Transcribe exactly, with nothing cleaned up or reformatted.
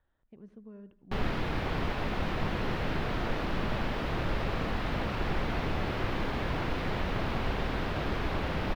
It was the word.